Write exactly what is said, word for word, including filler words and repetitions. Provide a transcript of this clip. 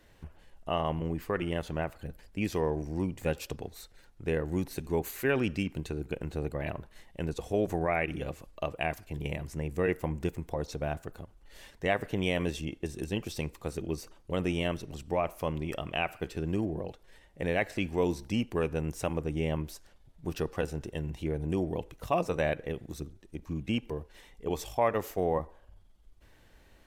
Um, when we refer to yams from Africa, these are root vegetables. They're roots that grow fairly deep into the into the ground, and there's a whole variety of, of African yams, and they vary from different parts of Africa. The African yam is is, is interesting because it was one of the yams that was brought from the um, Africa to the New World, and it actually grows deeper than some of the yams which are present in here in the New World. Because of that, it was a, it grew deeper. It was harder for